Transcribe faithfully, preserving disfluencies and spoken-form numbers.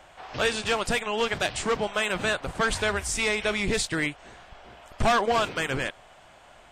Ladies and gentlemen, taking a look at that triple main event, the first ever in C A E W history, Part one main event.